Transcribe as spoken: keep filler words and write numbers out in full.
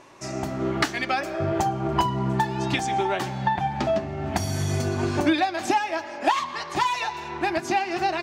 Anybody? It's Kissing Booth right here. Let me tell you, let me tell you, let me tell you that I